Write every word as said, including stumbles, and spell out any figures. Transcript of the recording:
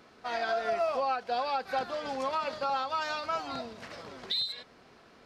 Guarda, guarda, guarda, solo uno, guarda, vai, Manu!